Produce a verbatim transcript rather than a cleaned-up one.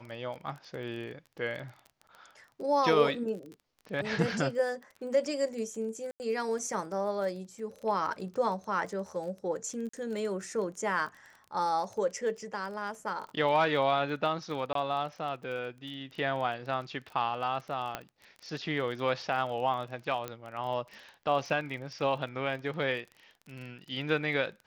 没有嘛，所以对。哇，你你的这个你的这个旅行经历让我想到了一句话，一段话就很火：青春没有售价。呃，火车直达拉萨。有啊有啊，就当时我到拉萨的第一天晚上去爬拉萨市区有一座山，我忘了它叫什么。然后到山顶的时候，很多人就会嗯迎着那个